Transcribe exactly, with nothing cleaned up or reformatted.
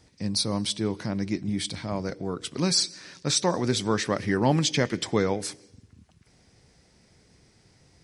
And so I'm still kind of getting used to how that works. But let's let's start with this verse right here. Romans chapter twelve.